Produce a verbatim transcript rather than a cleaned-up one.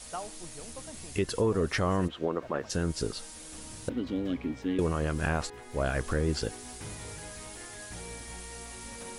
Its odor charms one of my senses. That is all I can say when I am asked why I praise it.